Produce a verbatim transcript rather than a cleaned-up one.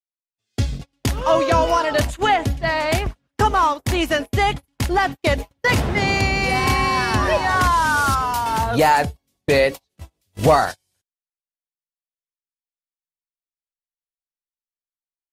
Oh, y'all wanted a twist, eh? Come on, season six, let's get sixty! Yeah! Yes, bitch, work.